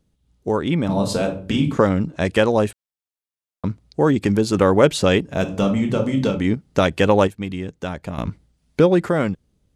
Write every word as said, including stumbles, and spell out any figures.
or email us at b crone at get a life dot com, or you can visit our website at w w w dot get a life media dot com. Billy Crone.